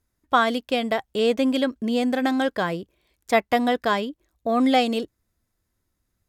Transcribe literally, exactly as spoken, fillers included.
പാലിക്കേണ്ട ഏതെങ്കിലും നിയന്ത്രണങ്ങൾക്കായി, ചട്ടങ്ങൾക്കായി ഓൺലൈനിൽ